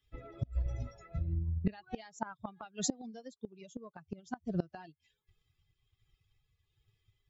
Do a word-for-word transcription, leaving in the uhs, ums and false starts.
Gracias a Juan Pablo segundo descubrió su vocación sacerdotal.